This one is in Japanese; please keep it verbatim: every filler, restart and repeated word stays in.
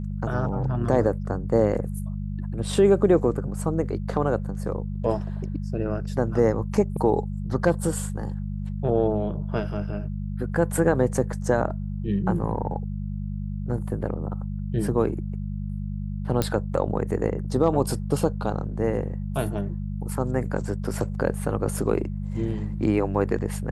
ああの、あ、まあ、大だったんで、あの修学旅行とかもさんねんかんいっかいもなかったんですよ。あ、それはちょっとな。なんで、もう結構部活っすね。おー、はいはいはい。部活がめちゃくちゃ、あうんの、なんて言うんだろうな、うん。うん。すごい楽しかった思い出で、自分はもうずっとサッカーなんで、はいはい。もうさんねんかんずっとサッカーやってたのがすごいうん。いい思い出ですね。